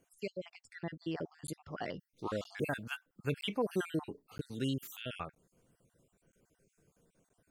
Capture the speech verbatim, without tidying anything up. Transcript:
feel like it's going to be a losing play. Well, yeah, the, the people who, who leave thought